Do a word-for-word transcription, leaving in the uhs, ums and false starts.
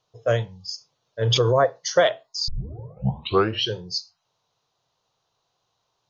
things and to write tracts, quotations,